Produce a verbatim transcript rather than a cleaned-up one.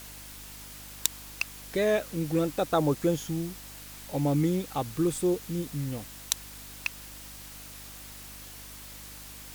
Ke ngulon tata mo twensu omami abloso ni nyon.